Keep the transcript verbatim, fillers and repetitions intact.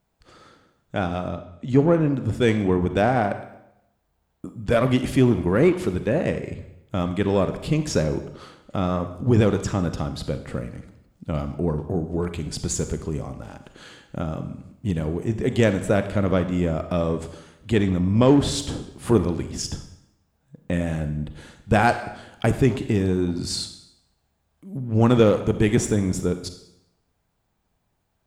uh, you'll run into the thing where with that, that'll get you feeling great for the day, um, get a lot of the kinks out uh, without a ton of time spent training um, or, or working specifically on that. Um, you know, it, again, it's that kind of idea of getting the most for the least. And that, I think, is one of the, the biggest things that